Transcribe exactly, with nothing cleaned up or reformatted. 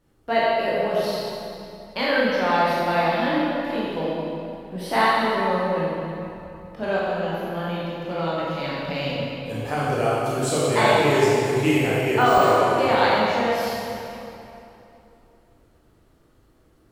but it was energized by a hundred people who sat in a room and put up enough money to put on a campaign. And pounded out through so many and, ideas and competing ideas. Oh, yeah, and just